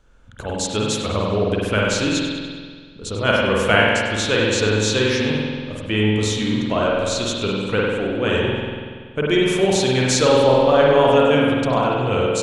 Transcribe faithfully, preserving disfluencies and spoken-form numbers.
Constance for her morbid fancies. As a matter of fact, the same sensation of being pursued by a persistent, fretful Wayne had been forcing itself on my rather infantile nerves